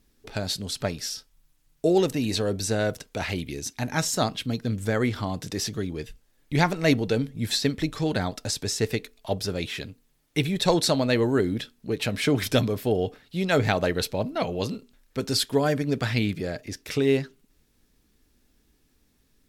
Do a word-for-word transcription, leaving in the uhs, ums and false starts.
personal space. All of these are observed behaviours and as such make them very hard to disagree with. You haven't labelled them, you've simply called out a specific observation. If you told someone they were rude, which I'm sure we've done before, you know how they respond. No, I wasn't. But describing the behaviour is clear